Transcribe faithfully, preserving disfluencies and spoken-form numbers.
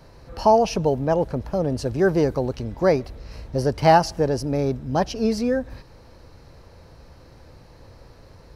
Polishable metal components of your vehicle looking great is a task that is made much easier